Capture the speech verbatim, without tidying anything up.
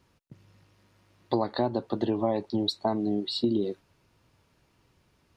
Блокада подрывает неустанные усилия